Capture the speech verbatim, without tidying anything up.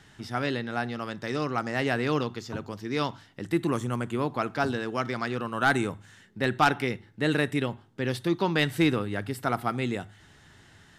Isabel en el año noventa y dos, la medalla de oro que se le concedió, el título, si no me equivoco, alcalde de Guardia Mayor Honorario del Parque del Retiro, pero estoy convencido, y aquí está la familia,